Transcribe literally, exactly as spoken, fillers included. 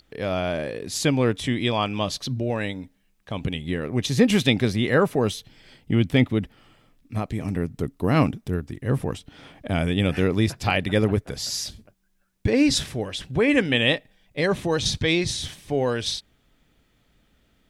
uh, similar to Elon Musk's boring company gear, which is interesting because the Air Force, you would think, would not be under the ground. They're the Air Force. Uh, you know, they're at least tied together with the Space Force. Wait a minute. Air Force, Space Force.